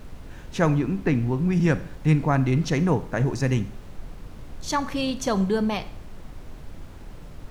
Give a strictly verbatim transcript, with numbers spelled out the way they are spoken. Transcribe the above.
trong những tình huống nguy hiểm liên quan đến cháy nổ tại hộ gia đình. Trong khi chồng đưa mẹ